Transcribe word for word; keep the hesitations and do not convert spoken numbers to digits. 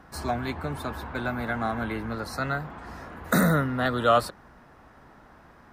अस्सलाम वालेकुम। सबसे पहला मेरा नाम अलीजमल हसन है। मैं गुजरात